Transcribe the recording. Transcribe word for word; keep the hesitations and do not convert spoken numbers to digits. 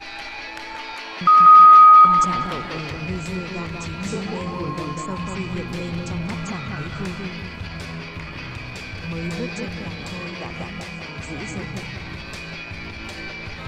Tâm trạng cậu ở như dưa đang chín dựng lên hồi đầu sông di hiện lên trong mắt chẳng thấy vui. Mới bước chân vào thôi đã đã dữ dội.